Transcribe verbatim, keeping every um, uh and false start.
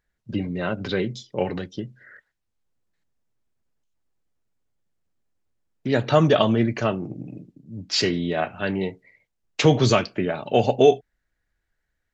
Dim ya Drake oradaki. Ya tam bir Amerikan şeyi ya. Hani çok uzaktı ya. O, o